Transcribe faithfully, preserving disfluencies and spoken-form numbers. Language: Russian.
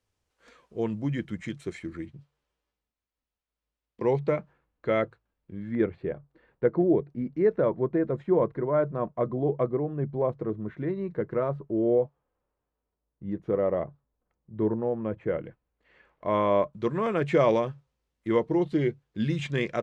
он будет учиться всю жизнь. Просто как версия. Так вот, и это, вот это все открывает нам огло, огромный пласт размышлений как раз о йецер ара, дурном начале. А, дурное начало и вопросы личной